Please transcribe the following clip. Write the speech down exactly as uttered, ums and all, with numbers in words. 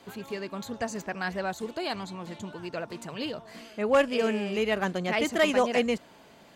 Oficio de consultas externas de Basurto, ya nos hemos hecho un poquito la picha un lío. Eguerdion, eh, Leire Argandoña, te he traído compañera. en este